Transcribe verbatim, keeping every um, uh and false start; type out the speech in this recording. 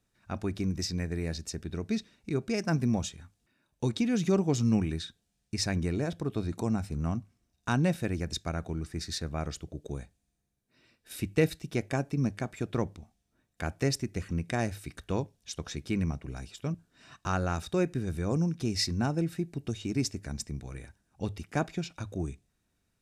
από εκείνη τη συνεδρίαση της Επιτροπής, η οποία ήταν δημόσια. Ο κύριος Γιώργος Νούλης, εισαγγελέας πρωτοδικών Αθηνών, ανέφερε για τις παρακολουθήσεις σε βάρος του Κουκουέ. Φυτεύτηκε κάτι με κάποιο τρόπο. Κατέστη τεχνικά εφικτό, στο ξεκίνημα τουλάχιστον, αλλά αυτό επιβεβαιώνουν και οι συνάδελφοι που το χειρίστηκαν στην πορεία, ότι κάποιος ακούει.